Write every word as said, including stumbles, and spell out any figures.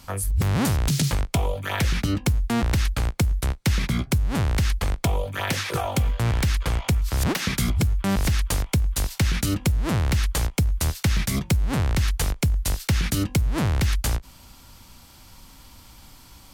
All night. All night long.